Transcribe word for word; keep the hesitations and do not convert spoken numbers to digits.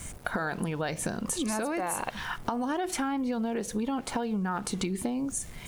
currently licensed. That's so it's bad. A lot of times you'll notice we don't tell you not to do things.